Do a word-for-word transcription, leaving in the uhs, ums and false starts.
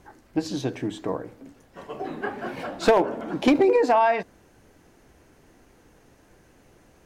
This is a true story. So, keeping his eyes